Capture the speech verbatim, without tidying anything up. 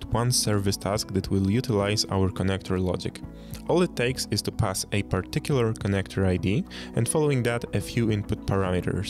one service task that will utilize our connector logic. All it takes is to pass a particular connector I D and following that a few input parameters.